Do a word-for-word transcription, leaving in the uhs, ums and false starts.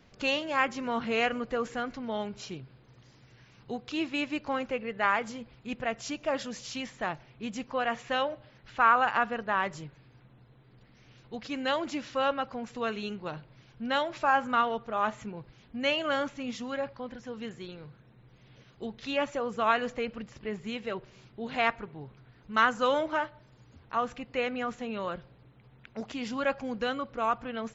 Quem há de morrer no teu santo monte? O que vive com integridade e pratica a justiça e de coração fala a verdade. O que não difama com sua língua, não faz mal ao próximo, nem lança injúria contra seu vizinho. O que a seus olhos tem por desprezível, o réprobo, mas honra aos que temem ao Senhor. O que jura com o dano próprio e não